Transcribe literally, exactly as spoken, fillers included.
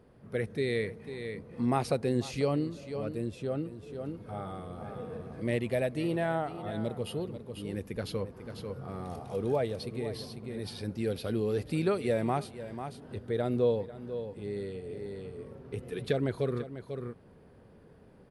preste más atención o atención a América Latina, al Mercosur y en este caso a Uruguay. Así que es en ese sentido el saludo de estilo y además esperando eh, estrechar mejor